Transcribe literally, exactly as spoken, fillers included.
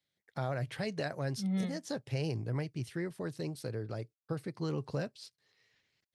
out. I tried that once, mm-hmm. and it's a pain. There might be three or four things that are like perfect little clips.